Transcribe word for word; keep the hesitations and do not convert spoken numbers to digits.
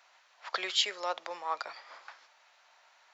включи влад бумага